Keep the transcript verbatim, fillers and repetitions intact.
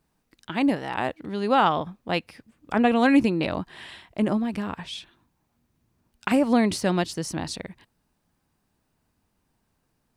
I know that really well. Like, I'm not going to learn anything new. And oh my gosh, I have learned so much this semester.